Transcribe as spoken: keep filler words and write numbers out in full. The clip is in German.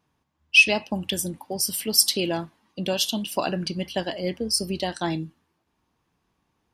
Schwerpunkte sind große Flusstäler, in Deutschland vor allem die mittlere Elbe sowie der Rhein.